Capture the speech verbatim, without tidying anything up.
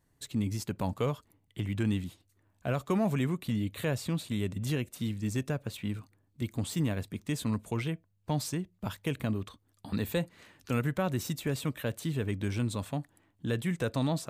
ce qui n'existe pas encore et lui donner vie. Alors comment voulez-vous qu'il y ait création s'il y a des directives, des étapes à suivre, des consignes à respecter selon le projet pensé par quelqu'un d'autre ? En effet, dans la plupart des situations créatives avec de jeunes enfants, l'adulte a tendance